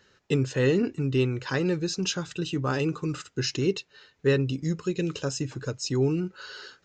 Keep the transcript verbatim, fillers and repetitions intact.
In Fällen, in denen keine wissenschaftliche Übereinkunft besteht, werden die übrigen Klassifikationen